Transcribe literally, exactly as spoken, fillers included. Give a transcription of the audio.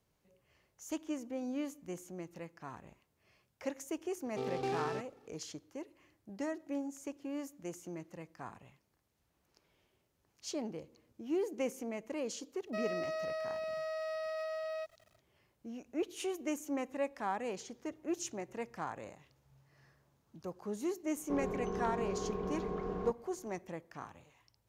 sekiz bin yüz desimetre kare. kırk sekiz metrekare eşittir dört bin sekiz yüz desimetre kare. Şimdi yüz desimetre eşittir bir metrekare. üç yüz desimetre kare eşittir üç metrekareye. dokuz yüz desimetre kare eşittir dokuz metrekareye.